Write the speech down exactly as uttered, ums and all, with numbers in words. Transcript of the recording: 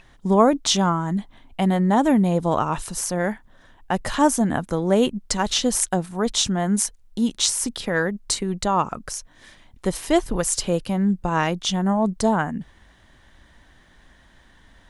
Lord John and another naval officer, a cousin of the late Duchess of Richmond's, each secured two dogs. The fifth was taken by General Dunn.